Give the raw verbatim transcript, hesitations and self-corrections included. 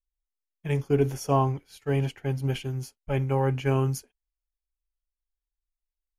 It included the song "Strange Transmissions" by Norah Jones.